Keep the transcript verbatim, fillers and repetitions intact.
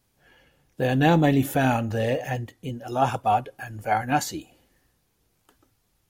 They are now mainly found there and in Allahabad and Varanasi.